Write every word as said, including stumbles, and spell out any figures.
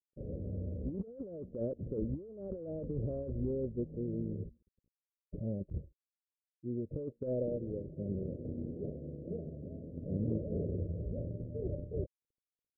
You don't like that, so you're not allowed to have your victory counted. We will take that audio from you.